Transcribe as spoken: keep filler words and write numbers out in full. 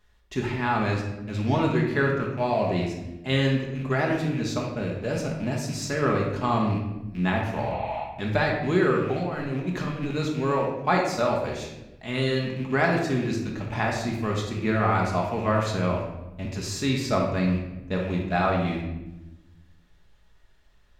to have as, as one of their character qualities. And gratitude is something that doesn't necessarily come natural. In fact, we're born and we come into this world quite selfish. And gratitude is the capacity for us to get our eyes off of ourselves and to see something that we value.